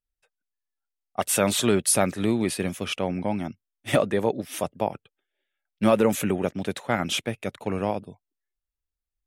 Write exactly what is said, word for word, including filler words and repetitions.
Att sen slå ut Saint Louis i den första omgången, ja, det var ofattbart. Nu hade de förlorat mot ett stjärnspäckat Colorado.